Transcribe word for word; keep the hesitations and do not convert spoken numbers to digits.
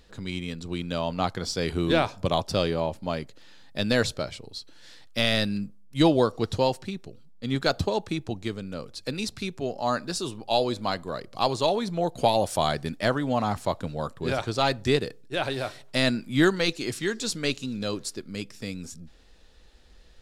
comedians we know. I'm not going to say who, yeah. but I'll tell you off mic, and their specials. And you'll work with twelve people, and you've got twelve people giving notes. And these people aren't, this is always my gripe. I was always more qualified than everyone I fucking worked with because yeah. I did it. Yeah, yeah. And you're making, if you're just making notes that make things